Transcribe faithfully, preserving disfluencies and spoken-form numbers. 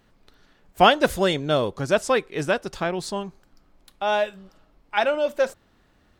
Find the Flame, no, because that's like, is that the title song? Uh, I don't know if that's